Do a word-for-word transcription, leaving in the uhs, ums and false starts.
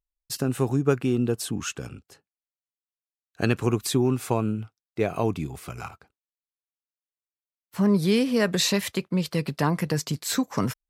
ist ein vorübergehender Zustand. Eine Produktion von der Audio Verlag. Von jeher beschäftigt mich der Gedanke, dass die Zukunft